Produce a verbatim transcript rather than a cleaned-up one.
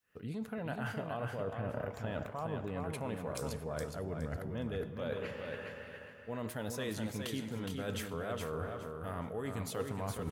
You can put an autoflower plant probably under twenty-four hours of light. I wouldn't recommend it, but what I'm trying to say is you can keep them in veg forever, um, or you can start them off in